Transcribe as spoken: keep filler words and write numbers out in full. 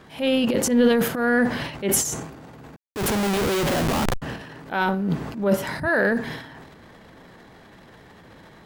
hay gets into their fur, it's it's immediately a deadlock. Um, with her,